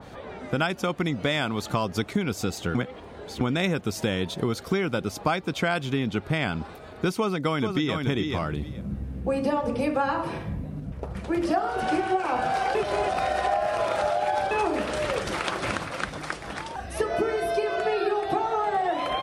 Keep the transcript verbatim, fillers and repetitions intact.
The night's opening band was called Zakuna Sister. When they hit the stage, it was clear that despite the tragedy in Japan, this wasn't going to be a pity party. We don't give up. We don't give up. No. So please give me your power.